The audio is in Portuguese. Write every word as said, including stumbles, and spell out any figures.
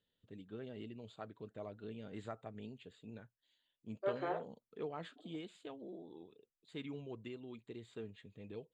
ele ganha, ele não sabe quanto ela ganha exatamente, assim, né? Aham. Então, eu acho que esse é o seria um modelo interessante, entendeu?